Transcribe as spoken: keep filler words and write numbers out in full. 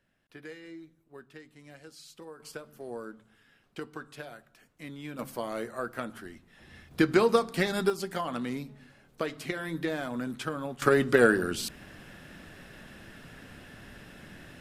Today, we're taking a historic step forward to protect and unify our country, to build up Canada's economy by tearing down internal trade barriers.